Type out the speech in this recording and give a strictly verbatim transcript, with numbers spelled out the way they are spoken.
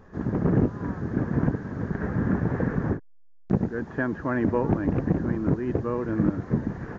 Good ten twenty boat length between the lead boat and the